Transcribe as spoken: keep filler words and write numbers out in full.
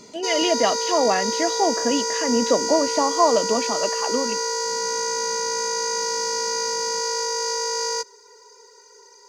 音乐列表跳完之后，可以看你总共消耗了多少的卡路里。